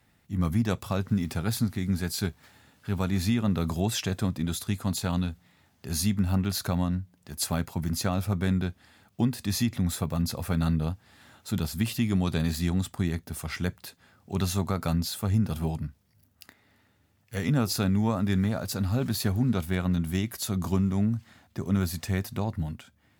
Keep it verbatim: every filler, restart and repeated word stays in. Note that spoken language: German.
Immer wieder prallten Interessengegensätze rivalisierender Großstädte und Industriekonzerne, der sieben Handelskammern, der zwei Provinzialverbände und des Siedlungsverbands aufeinander, sodass wichtige Modernisierungsprojekte verschleppt oder sogar ganz verhindert wurden. Erinnert sei nur an den mehr als ein halbes Jahrhundert währenden Weg zur Gründung der Universität Dortmund,